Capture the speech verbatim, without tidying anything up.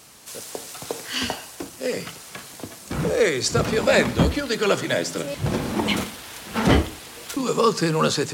Ehi, ehi, sta piovendo. Chiudi quella finestra. Due volte in una settimana.